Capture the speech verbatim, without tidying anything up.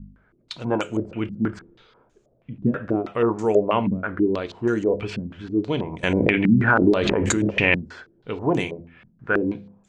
And then it would, would, would get that overall number and be like, here are your percentages of winning. And if you had like a good chance of winning, then